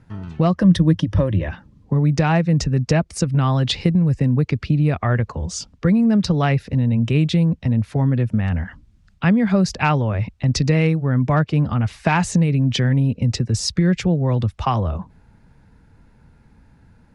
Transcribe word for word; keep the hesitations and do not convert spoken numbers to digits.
Welcome to Wikipedia, where we dive into the depths of knowledge hidden within Wikipedia articles, bringing them to life in an engaging and informative manner. I'm your host, Alloy, and today we're embarking on a fascinating journey into the spiritual world of Palo.